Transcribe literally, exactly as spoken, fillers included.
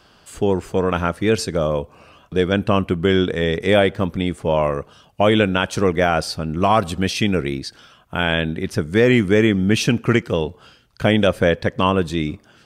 four, four and a half years ago. They went on to build a AI company for oil and natural gas and large machineries. And it's a very, very mission critical kind of a technology